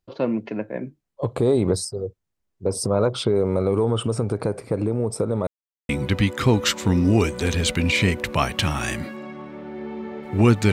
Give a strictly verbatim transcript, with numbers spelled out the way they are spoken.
اكتر من كده، فاهم؟ اوكي، بس بس مالكش ما لو مش مثلا تك- تكلمه وتسلم To be coaxed from wood that has been shaped by time. Wood that